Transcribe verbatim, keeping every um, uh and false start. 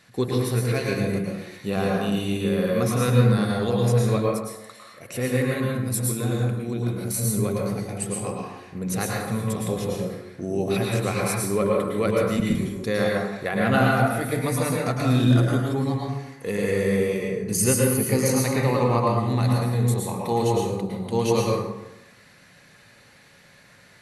كنت وصلت حاجة جامدة. يعني مثلا موضوع مثلا الوقت، هتلاقي دايما الناس كلها بتقول انا حاسس ان الوقت بيعدي بسرعة من ساعة ألفين وتسعتاشر، ومحدش بقى حاسس بالوقت والوقت بيجري وبتاع. يعني انا فاكر مثلا قبل قبل كورونا، آه، بالذات في كذا سنة كده ورا بعض، هم ألفين وسبعتاشر و18